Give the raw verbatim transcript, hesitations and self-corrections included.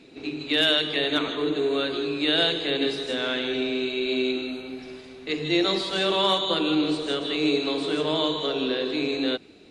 إياك نعبد وإياك نستعين اهدنا الصراط المستقيم صراط الذين